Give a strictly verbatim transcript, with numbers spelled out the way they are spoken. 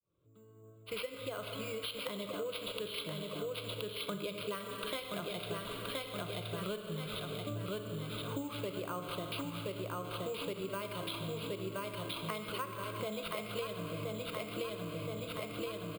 Sie sind hier auf Jüst eine große Stütze, eine große Stütze und ihr Klang trägt auf etwas, trägt auf etwas Rhythmen, Rhythmen, Hufe, die aufsetzt, Hufe, die aufsetzt, Hufe, die weiter, Hufe, die weiter. Ein Takt, der nicht erklären ist, der nicht erklären ist, der nicht erklären ist.